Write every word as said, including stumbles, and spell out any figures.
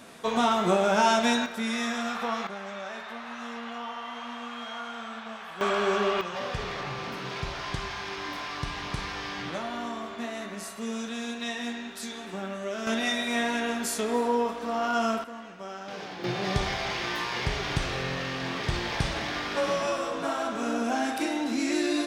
Mama, I'm in fear for the life from the long line of the long man is putting into my running and I'm so far from my home. Oh, Mama, I can hear